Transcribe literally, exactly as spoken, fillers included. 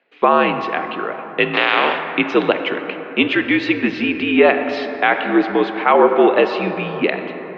Fines Acura. And now, it's electric. Introducing the Z D X, Acura's most powerful S U V yet.